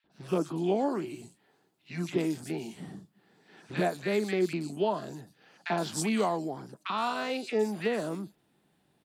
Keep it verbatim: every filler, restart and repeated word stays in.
the glory you gave me, that they may be one as we are one. I in them